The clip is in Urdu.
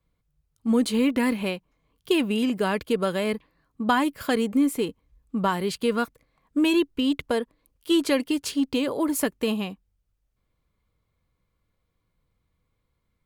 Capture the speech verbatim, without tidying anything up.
مجھے ڈر ہے کہ وہیل گارڈ کے بغیر بائیک خریدنے سے بارش کے وقت میری پیٹھ پر کیچڑ کے چھینٹے اڑ سکتے ہیں۔